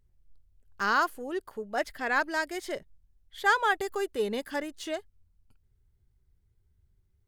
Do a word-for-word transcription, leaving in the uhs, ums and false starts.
આ ફૂલ ખૂબ જ ખરાબ લાગે છે. શા માટે કોઈ તેને ખરીદશે?